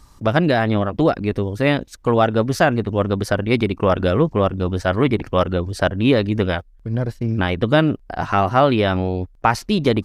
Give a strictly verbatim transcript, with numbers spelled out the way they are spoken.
bahkan nggak hanya orang tua gitu, maksudnya keluarga besar gitu, keluarga besar dia jadi keluarga lu, keluarga besar lu jadi keluarga besar dia gitu kan. Bener sih. Nah itu kan hal-hal yang pasti jadi